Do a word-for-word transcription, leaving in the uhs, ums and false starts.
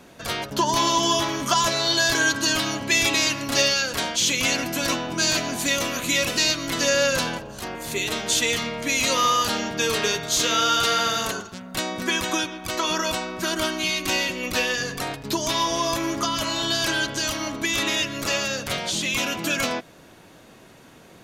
Tuğum kaldırdım bilinde, şiir Türkmen fen girdimde, fen şampiyon devletcan. Büküp durup durun yeninde, tuğum kaldırdım bilinde, şiir Türk